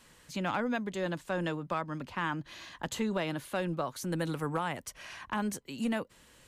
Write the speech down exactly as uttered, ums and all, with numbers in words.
You know, I remember doing a phono with Barbara McCann, a two-way in a phone box in the middle of a riot. And, you know,